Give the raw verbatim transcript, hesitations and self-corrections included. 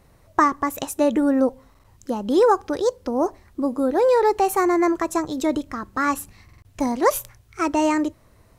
Pa, pas S D dulu. Jadi waktu itu Bu Guru nyuruh Tessa nanam kacang ijo di kapas. Terus ada yang di